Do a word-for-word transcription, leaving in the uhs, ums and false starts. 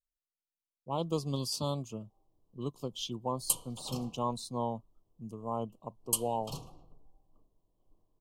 Why does Melisandre look like she wants to consume Jon Snow in the ride up the wall?